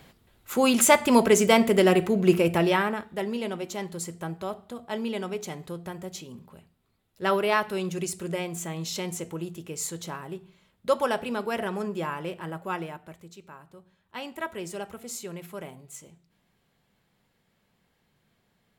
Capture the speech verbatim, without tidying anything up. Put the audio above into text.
Fu il settimo presidente della Repubblica Italiana dal millenovecentosettantotto al millenovecentottantacinque. Laureato in giurisprudenza e in scienze politiche e sociali, dopo la Prima Guerra Mondiale, alla quale ha partecipato, ha intrapreso la professione forense.